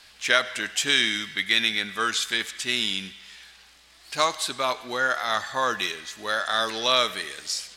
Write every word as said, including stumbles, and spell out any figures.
chapter two, beginning in verse fifteen, talks about where our heart is, where our love is.